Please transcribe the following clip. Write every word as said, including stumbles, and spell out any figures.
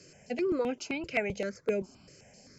Having more train carriages will